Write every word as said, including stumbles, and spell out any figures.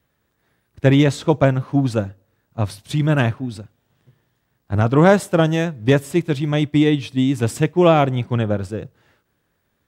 který je schopen chůze a vzpřímené chůze. A na druhé straně vědci, kteří mají P H D ze sekulárních univerzit,